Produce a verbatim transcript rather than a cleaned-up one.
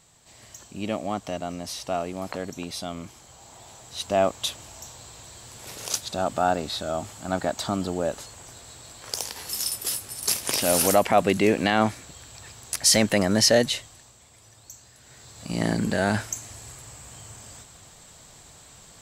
You don't want that on this style. You want there to be some stout, stout body. So, and I've got tons of width. So what I'll probably do now, same thing on this edge, and uh,